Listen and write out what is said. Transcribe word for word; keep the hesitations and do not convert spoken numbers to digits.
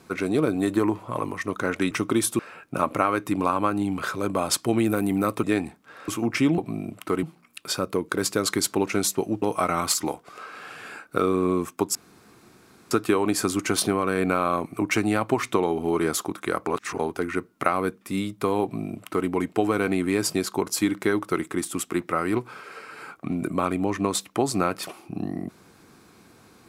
že nielen v nedeľu, ale možno každý, čo Kristus nám práve tým lámaním chleba a spomínaním na to deň zúčil, ktorý sa to kresťanské spoločenstvo udlo a rástlo. V podstate oni sa zúčastňovali aj na učení apoštolov, hovoria skutky apoštolov, takže práve títo, ktorí boli poverení viesť neskôr cirkev, ktorých Kristus pripravil, mali možnosť poznať